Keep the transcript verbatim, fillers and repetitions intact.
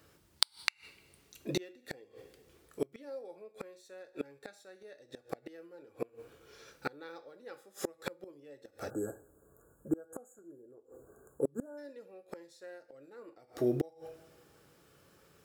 Deɛ di kan, obiara wɔ ho kwan sɛ nankasa yɛ agyapadeɛ ma ne ho, anaa ɔne afoforɔ ka bom yɛ agyapadeɛ. Deɛ ɛtɔ so mmienu, obiara ne ho kwan sɛ ɔnam apoobɔ